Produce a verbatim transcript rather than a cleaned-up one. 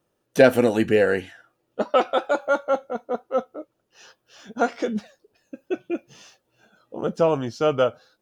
Definitely Barry. I could. I'm gonna tell him you said that.